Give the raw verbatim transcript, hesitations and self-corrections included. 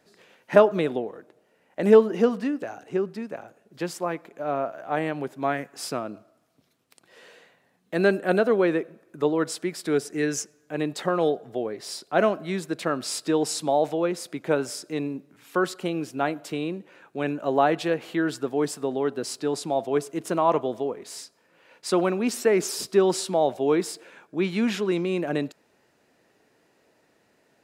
Help me, Lord. And he'll he'll do that. He'll do that, just like uh, I am with my son. And then another way that the Lord speaks to us is an internal voice. I don't use the term still small voice because in First Kings nineteen, when Elijah hears the voice of the Lord, the still small voice, it's an audible voice. So when we say still small voice, we usually mean an